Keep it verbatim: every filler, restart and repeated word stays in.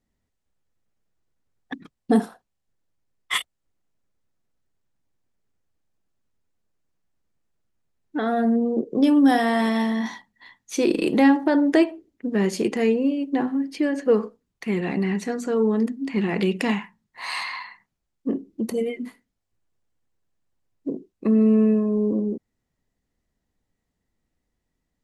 Ờ, nhưng mà chị đang phân tích và chị thấy nó chưa thuộc thể loại nào trong số bốn thể loại đấy cả. Thế nên ừm,